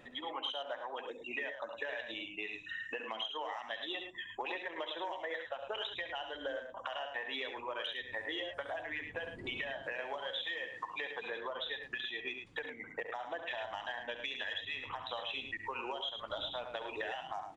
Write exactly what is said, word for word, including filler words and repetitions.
اليوم ان شاء الله هو الانطلاق الفعلي للمشروع عمليا، ولكن المشروع ما يقتصرش كان على الفقرات هذه والورشات هذه، بل انه يمتد الى ورشات بخلاف الورشات باش يتم اقامتها معناها ما بين عشرين و خمسة وعشرين في كل ورشه من اشخاص ذوي الاعاقه